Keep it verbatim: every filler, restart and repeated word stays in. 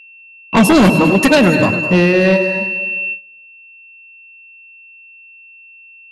あ、そうなんだ。持って帰るんだ。へえ。